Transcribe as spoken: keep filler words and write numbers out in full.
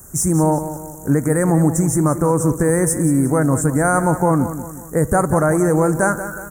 Le queremos muchísimo a todos ustedes y bueno, soñamos con estar por ahí de vuelta.